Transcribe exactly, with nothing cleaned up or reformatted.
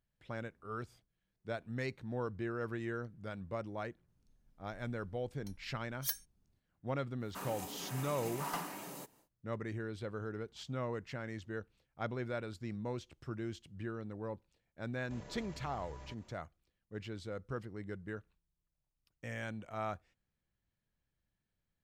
planet Earth that make more beer every year than Bud Light, uh, and they're both in China. One of them is called Snow. Nobody here has ever heard of it. Snow, a Chinese beer. I believe that is the most produced beer in the world. And then Tsingtao, Tsingtao, which is a perfectly good beer. And uh,